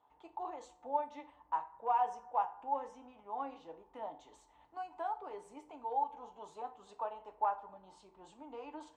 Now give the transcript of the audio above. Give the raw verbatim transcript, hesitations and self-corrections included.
que corresponde a quase quatorze milhões de habitantes. No entanto, existem outros duzentos e quarenta e quatro municípios mineiros